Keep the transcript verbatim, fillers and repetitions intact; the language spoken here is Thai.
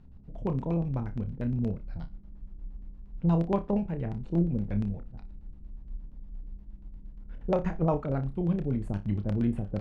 คนก็ลำบากเหมือนกันหมดอะเราก็ต้องพยายามสู้เหมือนกันหมดอะเราเรากำลังสู้ให้บริษัทอยู่แต่บริษัทจะ